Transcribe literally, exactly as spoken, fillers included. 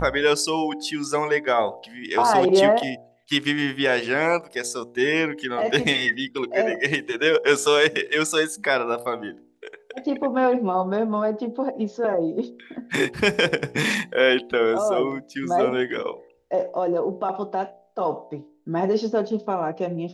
família eu sou o tiozão legal. Que eu ah, sou o tio é... que, que vive viajando, que é solteiro, que não é tem que... vínculo com é... ninguém, entendeu? Eu sou, eu sou esse cara da família. É tipo meu irmão, meu irmão é tipo isso aí. É, então, eu olha, sou o tiozão mas, legal. É, olha, o papo tá top. Mas deixa eu só te falar que a minha